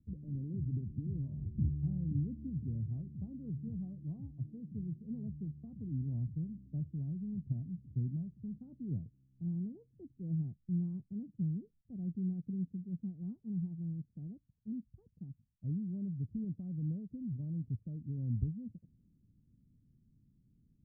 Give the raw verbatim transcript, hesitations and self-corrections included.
and Elizabeth Gearhart. I'm Richard Gearhart, founder of Gearhart Law, a full-service intellectual property law firm specializing in patents, trademarks, and copyright. And I'm Elizabeth Gearhart, not an attorney, but I do marketing for Gearhart Law, and I have my own startup and podcast. Are you one of the two in five Americans wanting to start your own business?